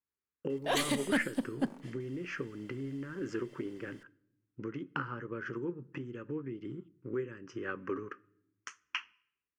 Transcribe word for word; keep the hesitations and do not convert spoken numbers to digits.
Obubaho bushatu bwine eshonda ina zirikwingana buri aha rubaju rw'obupiira bubiri bw'erangi ya bururu.